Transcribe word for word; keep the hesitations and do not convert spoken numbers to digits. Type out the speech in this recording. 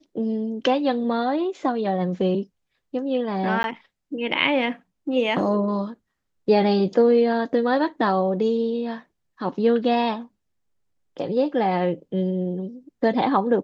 Ừm, cá nhân mới sau giờ làm việc, giống như là Rồi, nghe đã vậy. Gì vậy? ồ, giờ này tôi ờ, tôi mới bắt đầu đi ờ, học yoga, cảm giác là ừm, cơ thể không được